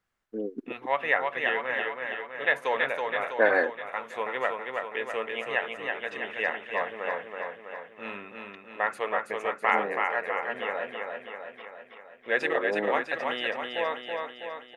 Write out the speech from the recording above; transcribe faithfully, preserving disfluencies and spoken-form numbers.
อืมอืมเพราะว่าขยะมันก็เยอะมากตั้งแต่โซนนี่แหละใช่บางโซนก็แบบเป็นโซนทิ้งขยะขยะก็จะมีขยะลอยขึ้นมาอืมอืมบางโซนแบบเป็นโซนป่าก็จะแบบไม่มีอะไรหรือจะแบบอาจจะมีพวก